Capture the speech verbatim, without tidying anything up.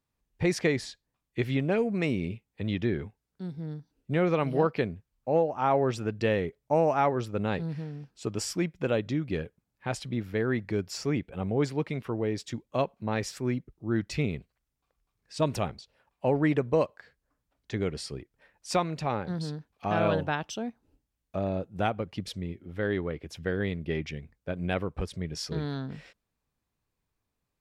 Pace Case, if you know me, and you do, mm-hmm. you know that I'm yep. working all hours of the day, all hours of the night. Mm-hmm. So the sleep that I do get has to be very good sleep. And I'm always looking for ways to up my sleep routine. Sometimes I'll read a book to go to sleep. Sometimes mm-hmm. I'll... Oh, The Bachelor? Uh, that book keeps me very awake. It's very engaging. That never puts me to sleep. Mm.